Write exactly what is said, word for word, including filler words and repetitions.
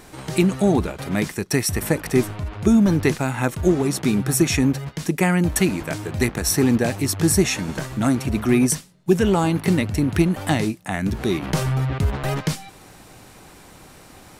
In order to make the test effective, boom and dipper have always been positioned to guarantee that the dipper cylinder is positioned at ninety degrees with the line connecting pin A and B.